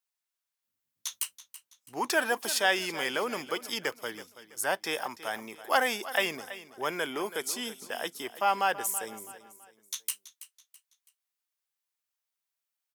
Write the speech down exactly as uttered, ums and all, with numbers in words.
Butar dafa shayi mai launin baƙi da fari za ta yi amfani ƙwarai ainin wannan lokaci da ake fama da sanyi.